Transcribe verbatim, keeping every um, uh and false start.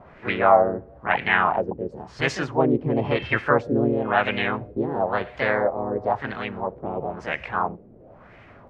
we are right now as a business. This is when you kind of hit your first million in revenue. Yeah, like there are definitely more problems that come